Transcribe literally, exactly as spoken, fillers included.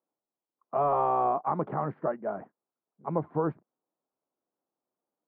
Uh, I'm a Counter-Strike guy. I'm a first